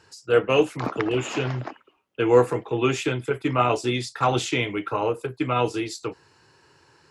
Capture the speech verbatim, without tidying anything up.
They're both from Kalushin. They were from Kalushin, fifty miles east, Kalushin we call it, fifty miles east of